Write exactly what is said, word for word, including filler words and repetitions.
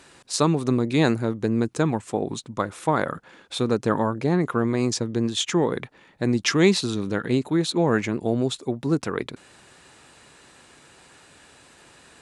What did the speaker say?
Some of them again have been metamorphosed by fire, so that their organic remains have been destroyed, and the traces of their aqueous origin almost obliterated.